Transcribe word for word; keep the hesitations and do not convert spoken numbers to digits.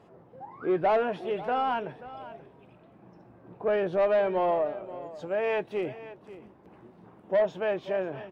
I današnji dan koji zovemo Sveti, posvećen